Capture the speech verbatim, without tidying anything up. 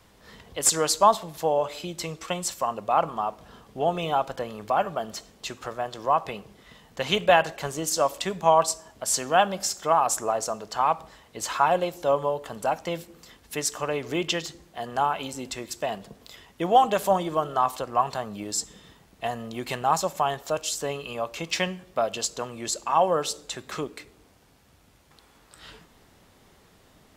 It's responsible for heating prints from the bottom up, warming up the environment to prevent rotting. The heat bed consists of two parts. A ceramic glass lies on the top. It's highly thermal conductive, physically rigid, and not easy to expand. It won't deform even after long-time use. And you can also find such thing in your kitchen, but just don't use ours to cook.